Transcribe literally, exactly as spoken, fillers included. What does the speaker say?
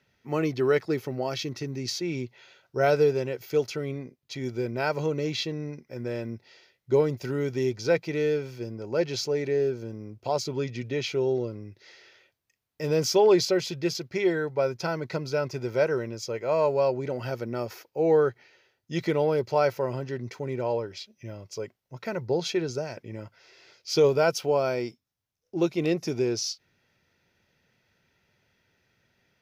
money directly from Washington, D C, rather than it filtering to the Navajo Nation and then going through the executive and the legislative and possibly judicial, and and then slowly starts to disappear. By the time it comes down to the veteran, it's like, oh, well, we don't have enough, or you can only apply for one hundred twenty dollars. You know, it's like, what kind of bullshit is that? You know, so that's why looking into this,